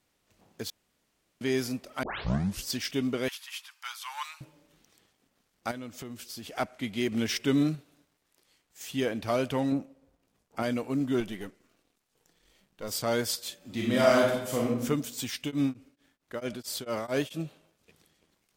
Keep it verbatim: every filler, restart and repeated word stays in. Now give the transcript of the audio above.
Es sind einundfünfzig stimmberechtigte Personen, einundfünfzig abgegebene Stimmen, vier Enthaltungen, eine ungültige. Das heißt, die Mehrheit von fünfzig Stimmen galt es zu erreichen.